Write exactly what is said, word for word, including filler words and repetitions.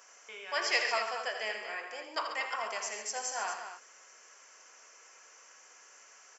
Once you have comforted them, right, then knock them out of their senses. Ah.